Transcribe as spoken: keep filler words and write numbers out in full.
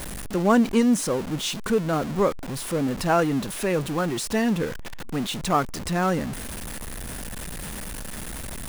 The one insult which she could not brook was for an Italian to fail to understand her when she talked Italian.